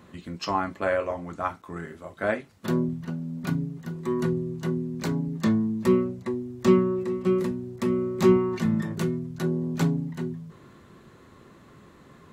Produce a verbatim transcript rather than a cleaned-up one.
You can try and play along with that groove, okay?